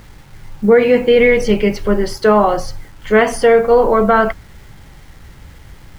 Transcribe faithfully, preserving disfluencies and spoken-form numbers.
Were your theatre tickets for the stalls, dress circle or balcony?